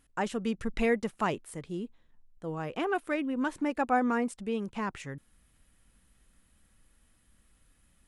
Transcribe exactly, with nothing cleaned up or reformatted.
"I shall be prepared to fight," said he, "though I am afraid we must make up our minds to being captured."